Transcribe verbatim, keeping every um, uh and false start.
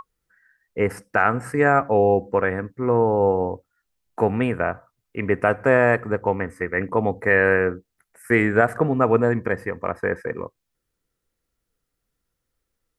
estancia o, por ejemplo, comida, invitarte de comer, si ven como que, si das como una buena impresión, por así decirlo.